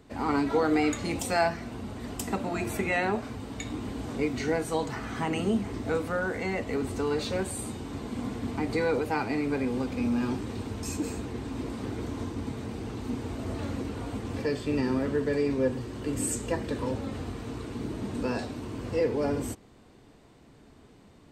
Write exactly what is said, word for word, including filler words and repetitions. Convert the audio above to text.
On a gourmet pizza a couple weeks ago. They drizzled honey over it. It was delicious. I do it without anybody looking though. Because, you know, everybody would be skeptical. But it was